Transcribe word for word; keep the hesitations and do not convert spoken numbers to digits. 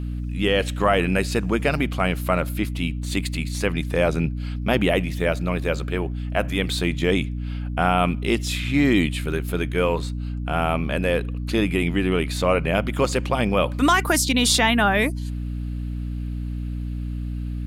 Yeah, it's great. And they said, we're going to be playing in front of fifty, sixty, seventy thousand, maybe eighty thousand, ninety thousand people at the M C G. Um, it's huge for the for the girls, um, and they're clearly getting really, really excited now because they're playing well. But my question is, Shano,